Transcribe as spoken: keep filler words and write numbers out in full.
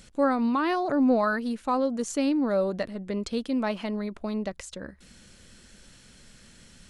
For a mile or more, he followed the same road that had been taken by Henry Poindexter.